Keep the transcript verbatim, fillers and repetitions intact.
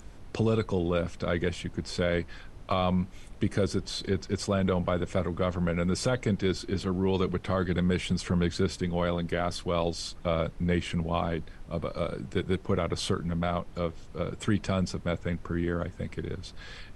political lift, I guess you could say, um, because it's, it's it's land owned by the federal government. And the second is is a rule that would target emissions from existing oil and gas wells uh, nationwide of, uh, that, that put out a certain amount of uh, three tons of methane per year, I think it is.